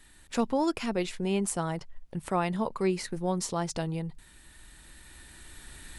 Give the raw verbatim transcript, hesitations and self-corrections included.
Chop all the cabbage from the inside and fry in hot grease with one sliced onion.